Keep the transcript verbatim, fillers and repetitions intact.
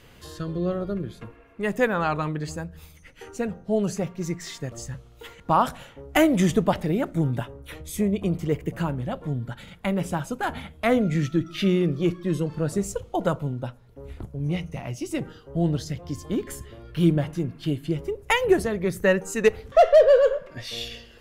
Sen bunları aradan bilirsən? Nətərlə aradan bilirsən? Sən Honor səkkiz X işlədirsən. Bax, ən güclü batareya bunda. Süni intellektli kamera bunda. Ən əsası da ən güclü Kirin yeddi yüz on prosesor o da bunda. Ümumiyyətlə, əzizim, Honor səkkiz X qiymətin, keyfiyyətin ən gözəl göstəricisidir.